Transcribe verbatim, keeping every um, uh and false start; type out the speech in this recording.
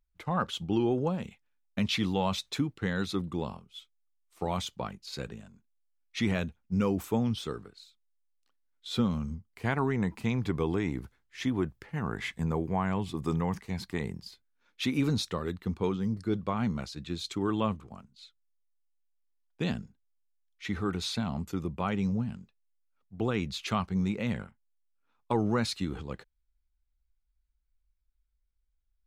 Tarps blew away, and she lost two pairs of gloves. Frostbite set in. She had no phone service. Soon, Katerina came to believe she would perish in the wilds of the North Cascades. She even started composing goodbye messages to her loved ones. Then, she heard a sound through the biting wind, blades chopping the air. A rescue helicopter.